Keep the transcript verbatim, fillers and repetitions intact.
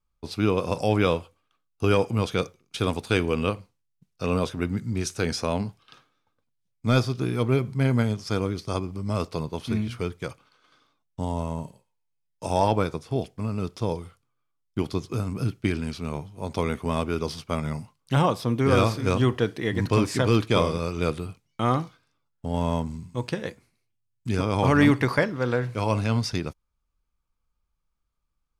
som gör, avgör hur jag, om jag ska känna förtroende eller om jag ska bli misstänksam. Nej, så jag blev mer och mer intresserad av just det här med bemötandet av psykiskt mm. sjuka. Och har arbetat hårt med det nu ett tag. Gjort ett, en utbildning som jag antagligen kommer att erbjuda så spännande. Jaha, som du ja, har ja. gjort ett eget Bruk, koncept brukarledd. Ja. Um, Okej. Okay. Ja, har, har du en, gjort det själv eller? Jag har en hemsida.